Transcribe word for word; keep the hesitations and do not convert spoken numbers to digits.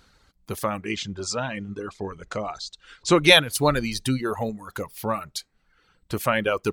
the foundation design and therefore the cost. So again, it's one of these do your homework up front to find out the